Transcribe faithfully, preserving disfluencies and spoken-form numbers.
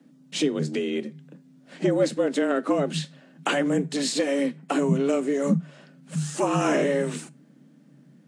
She was dead. He whispered to her corpse, "I meant to say I will love you five."